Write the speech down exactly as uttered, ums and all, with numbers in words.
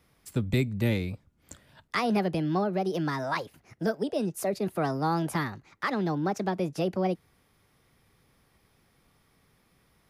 It's the big day. I ain't never been more ready in my life. Look, we've been searching for a long time. I don't know much about this J Poetic.